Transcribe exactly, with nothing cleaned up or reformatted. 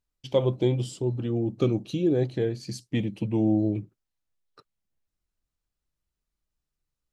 estava tendo sobre o Tanuki, né, que é esse espírito do,